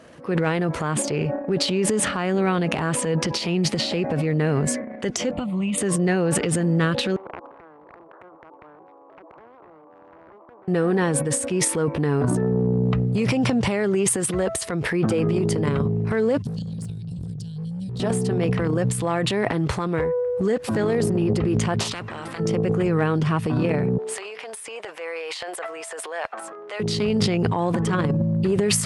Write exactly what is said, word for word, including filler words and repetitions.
Rhinoplasty, which uses hyaluronic acid to change the shape of your nose. The tip of Lisa's nose is a natural known as the ski slope nose. You can compare Lisa's lips from pre-debut to now. Her lip fillers are overdone just to make her lips larger and plumper. Lip fillers need to be touched up often, typically around half a year, so you can see the variations of Lisa's lips. They're changing all the time, either